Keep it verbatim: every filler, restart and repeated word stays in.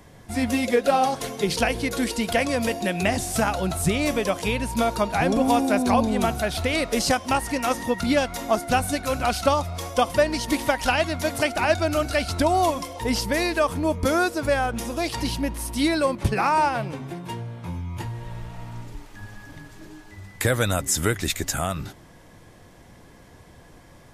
Sie wie gedacht. Ich schleiche durch die Gänge mit nem Messer und Säbel, doch jedes Mal kommt Einbruch raus, was kaum jemand versteht. Ich hab Masken ausprobiert, aus Plastik und aus Stoff, doch wenn ich mich verkleide, wird's recht albern und recht doof. Ich will doch nur böse werden, so richtig mit Stil und Plan. Kevin hat's wirklich getan.